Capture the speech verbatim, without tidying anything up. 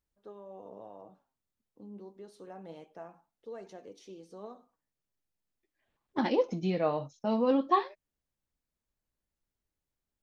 un dubbio sulla meta. Tu hai già deciso? Ah, io ti dirò, stavo valutando